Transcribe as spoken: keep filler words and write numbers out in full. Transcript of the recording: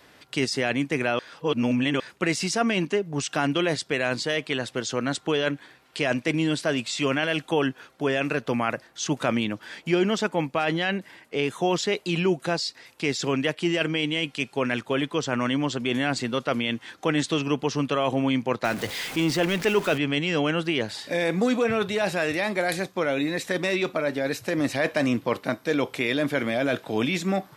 que se han integrado en un milenio, precisamente buscando la esperanza de que las personas puedan que han tenido esta adicción al alcohol puedan retomar su camino. Y hoy nos acompañan eh, José y Lucas, que son de aquí de Armenia y que con Alcohólicos Anónimos vienen haciendo también con estos grupos un trabajo muy importante. Inicialmente, Lucas, bienvenido, buenos días. Eh, muy buenos días, Adrián, gracias por abrir este medio para llevar este mensaje tan importante de lo que es la enfermedad del alcoholismo